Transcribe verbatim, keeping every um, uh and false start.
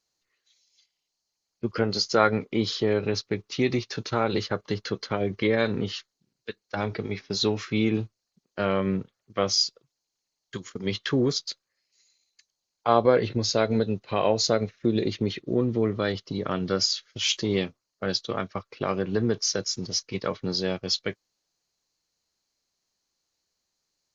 Du könntest sagen, ich äh, respektiere dich total, ich habe dich total gern, ich bedanke mich für so viel, ähm, was du für mich tust. Aber ich muss sagen, mit ein paar Aussagen fühle ich mich unwohl, weil ich die anders verstehe. Weißt du, einfach klare Limits setzen, das geht auf eine sehr respekt